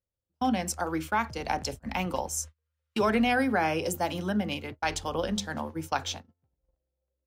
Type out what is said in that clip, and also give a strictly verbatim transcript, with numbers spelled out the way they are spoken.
Components are refracted at different angles. The ordinary ray is then eliminated by total internal reflection.